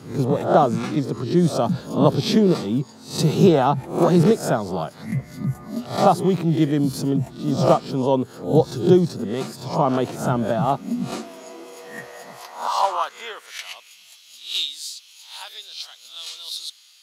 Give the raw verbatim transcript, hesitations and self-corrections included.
because what it does is it gives the producer an opportunity to hear what his mix sounds like. Plus, we can give him some instructions on what to do to the mix to try and make it sound better. The whole idea of a dub is having a track that no one else has